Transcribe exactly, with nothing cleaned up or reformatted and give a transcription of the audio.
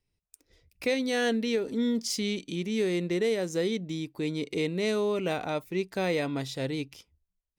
Kenya ndiyo nchi iliyoendelea zaidi kwenye eneo la Afrika ya Mashariki.